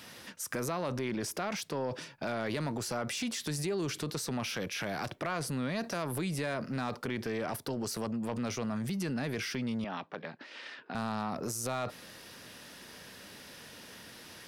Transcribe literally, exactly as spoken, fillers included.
Сказала Daily Star, что э, я могу сообщить, что сделаю что-то сумасшедшее. Отпраздную это, выйдя на открытый автобус в, в обнаженном виде на вершине Неаполя. Э, за...